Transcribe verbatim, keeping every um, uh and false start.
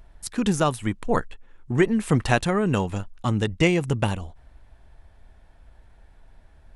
Kutuzov's report, written from Tataranova on the day of the battle.